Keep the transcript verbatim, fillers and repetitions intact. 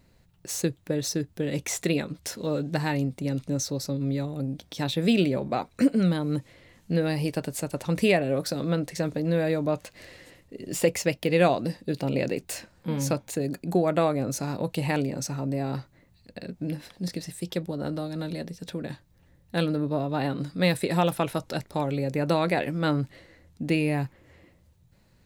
super, super extremt. Och det här är inte egentligen så som jag kanske vill jobba. Men nu har jag hittat ett sätt att hantera det också. Men till exempel, nu har jag jobbat sex veckor i rad utan ledigt. Mm. Så att gårdagen så, och i helgen så hade jag, nu ska vi se, fick jag båda dagarna ledigt, jag tror det. Eller om det bara var en. Men jag fick, har i alla fall fått ett par lediga dagar. Men det,